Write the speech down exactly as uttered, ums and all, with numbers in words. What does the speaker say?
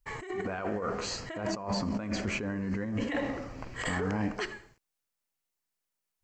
That works. That's awesome. Thanks for sharing your dream. Yeah. All right.